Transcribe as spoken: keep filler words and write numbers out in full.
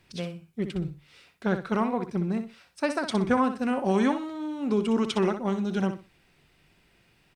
네. 일종의. 그러니까 그런 거기 때문에 사실상 전평한테는 어용 노조로 전락 어용 노조는